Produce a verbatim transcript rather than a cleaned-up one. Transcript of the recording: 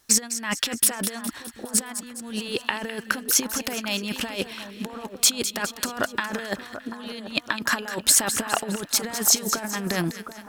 जों नाख्रेबजादों। अजानि मुलि आरो खोमसि फोथायनायनिफ्राय बरगथि डाक्टर आरो मुलिनि आंखालाव फिसाफ्रा अबथिरा जिउ गारनांदों।